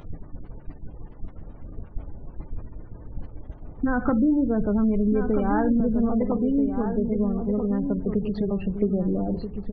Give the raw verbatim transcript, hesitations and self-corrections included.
ना कभी नहीं करता था मेरे लिए तो यार, मुझे कभी नहीं छोड़ते थे, मैं सब कुछ छोटा छोटी कर लिया।